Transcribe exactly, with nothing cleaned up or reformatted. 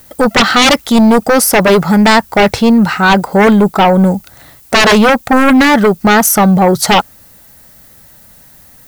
उपहार किन्नुको सबैभन्दा कठिन भाग हो लुकाउनु, तर यो पूर्ण रूपमा सम्भव छ।